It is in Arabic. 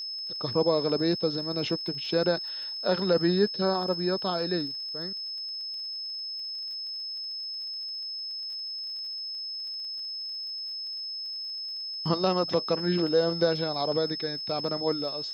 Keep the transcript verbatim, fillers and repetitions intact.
الكهرباء أغلبيتها زي ما أنا شفت في الشارع أغلبيتها عربيات عائلية، فاهم؟ والله ما تفكرنيش بالأيام دي عشان العربية دي كانت تعبانة مولة أصلا.